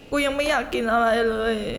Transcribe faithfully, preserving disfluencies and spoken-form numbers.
กูยังไม่อยากกินอะไรเลย